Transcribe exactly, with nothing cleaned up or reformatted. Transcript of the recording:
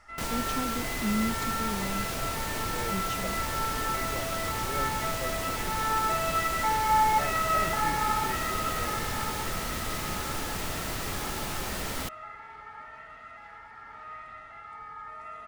Richard immutable life. Richard.